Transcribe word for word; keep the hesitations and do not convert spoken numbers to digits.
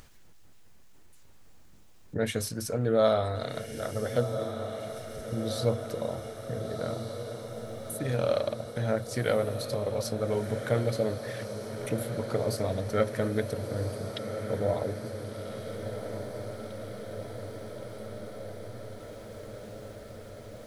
ماشي يا سيدي، اسألني بقى. لا، أنا بحب. بالظبط اه يعني ده فيها فيها كتير أوي. أنا مستغرب أصلا ده لو البركان مثلا، شوف البركان أصلا على امتداد كام متر، فاهم؟ فالموضوع عادي.